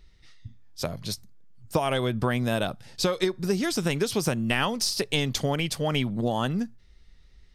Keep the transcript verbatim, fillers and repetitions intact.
So just thought I would bring that up. So it, here's the thing. This was announced in twenty twenty-one.